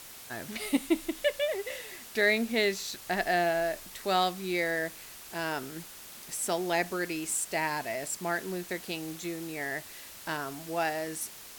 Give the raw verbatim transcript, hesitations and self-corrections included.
Um, during his uh, twelve-year um, celebrity status, Martin Luther King Junior Um, was